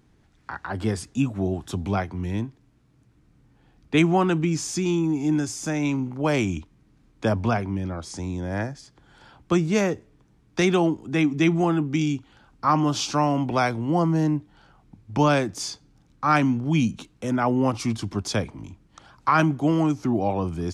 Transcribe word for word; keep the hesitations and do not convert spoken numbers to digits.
I guess, equal to black men. They want to be seen in the same way that black men are seen as. But yet, they don't, they, they want to be, I'm a strong black woman, but I'm weak and I want you to protect me. I'm going through all of this